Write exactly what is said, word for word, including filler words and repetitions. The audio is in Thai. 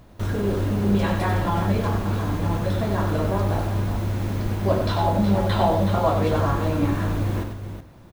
คือมีอาการนอนไม่หลับนะคะนอนไม่ค่อยหลับแล้วก็แบบปวดท้องปวดท้องตลอดเวลาอะไรเงี้ยค่ะ